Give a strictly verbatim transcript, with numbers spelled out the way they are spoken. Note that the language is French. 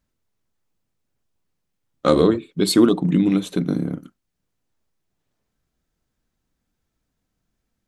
Ah bah oui, mais c'est où la Coupe du Monde là cette année? euh